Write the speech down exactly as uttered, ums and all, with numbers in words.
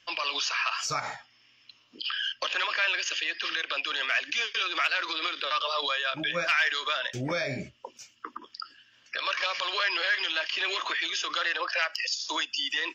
baa lagu saxaa sax horta nimanka in laga safeeyo tug dheer baan doonaya macal geelooda macal argooda meel dara qaba waayaan bay caydoobaane waay marka bal waynu eegno laakiin warku xigu soo gaarayna marka abti way diideen